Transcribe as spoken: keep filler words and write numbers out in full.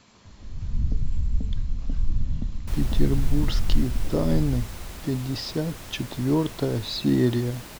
петербургские тайны пятьдесят четвертая серия